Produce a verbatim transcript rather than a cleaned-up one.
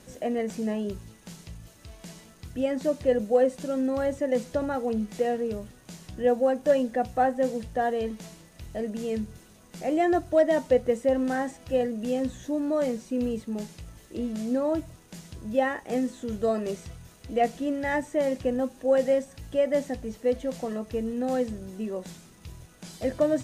en el Sinaí. Pienso que el vuestro no es el estómago interior, revuelto e incapaz de gustar el, el bien. Él ya no puede apetecer más que el bien sumo en sí mismo, y no ya en sus dones. De aquí nace el que no puedes quede satisfecho con lo que no es Dios. El conocimiento